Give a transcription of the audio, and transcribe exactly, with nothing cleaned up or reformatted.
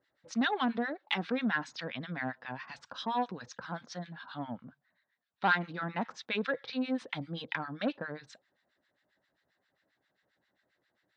It's no wonder every master in America has called Wisconsin home. Find your next favorite cheese and meet our makers